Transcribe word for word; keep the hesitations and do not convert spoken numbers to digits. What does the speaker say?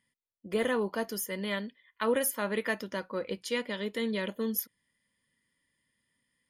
Gerra bukatu zenean, aurrez fabrikatutako etxeak egiten jardun zuen.